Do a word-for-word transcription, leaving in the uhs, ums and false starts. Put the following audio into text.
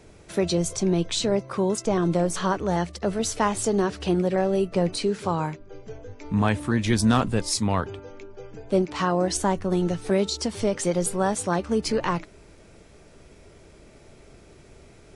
Fridges to make sure it cools down those hot leftovers fast enough can literally go too far. My fridge is not that smart. Then power cycling the fridge to fix it is less likely to act.